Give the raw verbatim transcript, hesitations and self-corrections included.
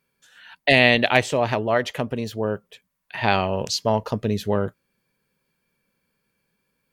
And I saw how large companies worked, how small companies work.